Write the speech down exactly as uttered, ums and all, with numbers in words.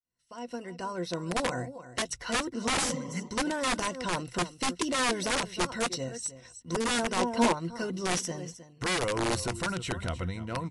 five hundred dollars or more. That's code LISTEN at Blue Nile dot com for fifty dollars off your purchase. Blue Nile dot com, code LISTEN. Burrow is a furniture company known